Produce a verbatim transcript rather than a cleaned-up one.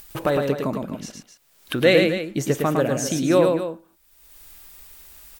of biotech companies. Today is the founder and C E O